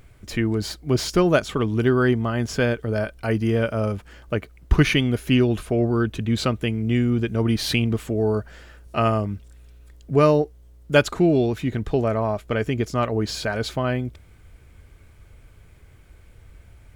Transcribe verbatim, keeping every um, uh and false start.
to was was still that sort of literary mindset, or that idea of like pushing the field forward to do something new that nobody's seen before. Um, well, that's cool if you can pull that off, but I think it's not always satisfying.